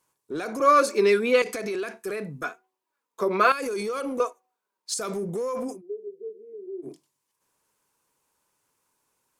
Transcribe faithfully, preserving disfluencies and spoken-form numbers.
Lagros ina wiye kadi Lac Redba ko maayo yongo sabu goobu